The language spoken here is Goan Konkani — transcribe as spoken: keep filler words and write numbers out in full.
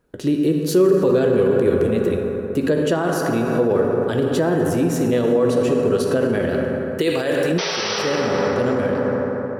भारतांतली एक चड पगार मेळोवपी अभिनेत्री. तिका चार स्क्रीन अवॉर्ड आनी चार झी सिने अवॉर्ड्स अशे पुरस्कार मेळ्ळ्यात. ते भायर तिनूय फिल्मफेअर नामांकनां मेळ्ळ्यांत.